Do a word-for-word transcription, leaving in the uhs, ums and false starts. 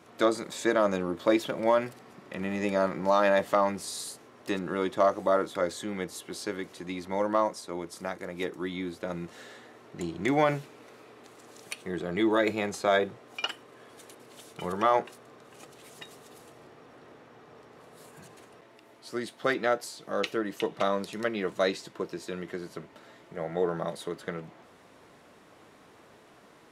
doesn't fit on the replacement one, and anything online I found didn't really talk about it, so I assume it's specific to these motor mounts, so it's not going to get reused on the new one. Here's our new right hand side motor mount. So these plate nuts are thirty foot pounds. You might need a vise to put this in because it's a you know a motor mount, so it's going to